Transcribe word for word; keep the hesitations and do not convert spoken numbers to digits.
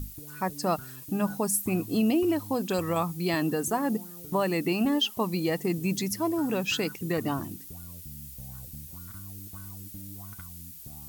حتی نخستین ایمیل خود را راه بیاندازد، والدینش هویت دیجیتال او را شکل دادند.